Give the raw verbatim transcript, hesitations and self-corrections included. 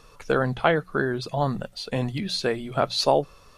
Their entire career is on this, and you say you have solved